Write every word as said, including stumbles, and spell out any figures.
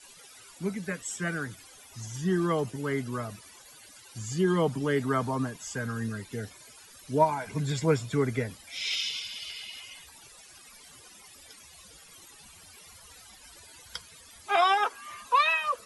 Look at that centering. Zero blade rub. Zero blade rub on that centering right there. Why? We'll just listen to it again.